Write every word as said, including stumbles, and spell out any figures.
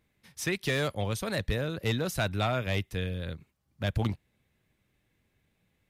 c'est qu'on reçoit un appel, et là, ça a de l'air à être... Euh, ben pour une